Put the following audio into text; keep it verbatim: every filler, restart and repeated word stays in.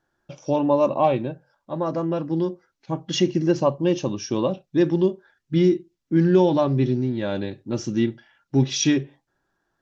formalar aynı. Ama adamlar bunu farklı şekilde satmaya çalışıyorlar ve bunu bir ünlü olan birinin, yani nasıl diyeyim, bu kişi